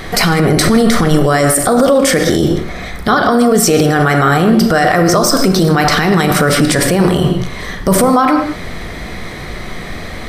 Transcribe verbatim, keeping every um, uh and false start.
Time in twenty twenty was a little tricky. Not only was dating on my mind, but I was also thinking of my timeline for a future family. Before modern